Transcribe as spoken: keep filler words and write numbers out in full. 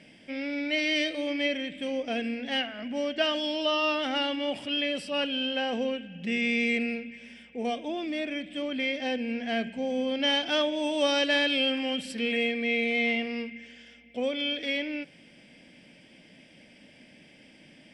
إني أمرت أن أعبد الله مخلصا له الدين وأمرت لأن أكون أول المسلمين. قل إن